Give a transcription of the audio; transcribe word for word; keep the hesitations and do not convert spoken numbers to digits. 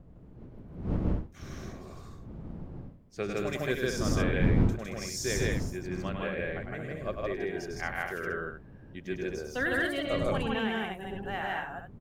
So the twenty-fifth is Sunday, twenty-sixth is Monday. I may have updated this after you did this. Thursday, the twenty-ninth, I know that.